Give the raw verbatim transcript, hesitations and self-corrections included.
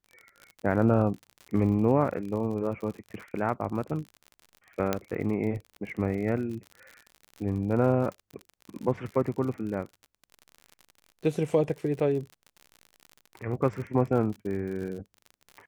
يعني انا من النوع اللي هو ما بيضيعش وقت كتير في لعب عامه، فتلاقيني ايه مش ميال لان انا بصرف وقتي كله في اللعب. تصرف وقتك في ايه طيب؟ يعني ممكن اصرفه مثلا في